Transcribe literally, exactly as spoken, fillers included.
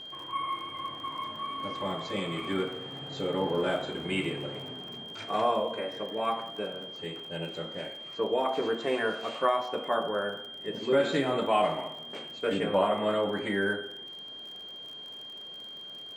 That's why I'm saying you do it so it overlaps it immediately. Oh, okay. So walk the... See, then it's okay. So walk the retainer across the part where it's... Especially loose. On the bottom one. Especially the, the bottom one over here.